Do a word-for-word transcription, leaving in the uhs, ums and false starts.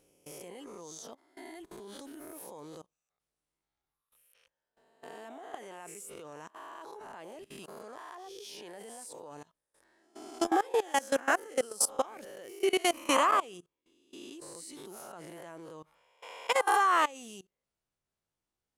e nel bronzo è il punto più profondo. La mamma della bestiola accompagna il piccolo alla piscina della scuola. Domani è la giornata dello sport, ti divertirai! Ippo si tuffa gridando: e vai!